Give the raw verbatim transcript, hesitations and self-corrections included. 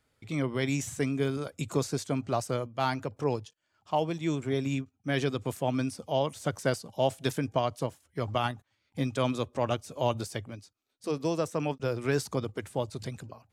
taking a very single ecosystem plus a bank approach, how will you really measure the performance or success of different parts of your bank in terms of products or the segments? So those are some of the risks or the pitfalls to think about.